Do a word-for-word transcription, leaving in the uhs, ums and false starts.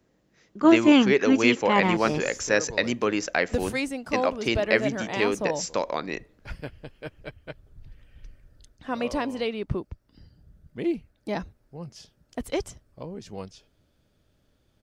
They will create a way for anyone to access anybody's iPhone and obtain every detail that's stored on it. How many oh. times a day do you poop? Me? Yeah. Once. That's it? Always once.